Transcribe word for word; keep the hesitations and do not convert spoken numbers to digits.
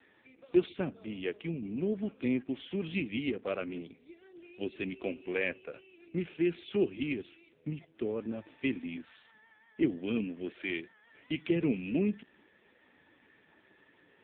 Eu sabia que um novo tempo surgiria para mim. Você me completa, me fez sorrir, me torna feliz. Eu amo você e quero muito